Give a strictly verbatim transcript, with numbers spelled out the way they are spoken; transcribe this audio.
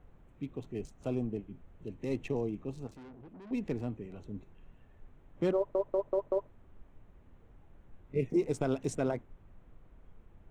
picos que salen del, del techo y cosas así. Muy interesante el asunto. Pero eh, sí, está la, está la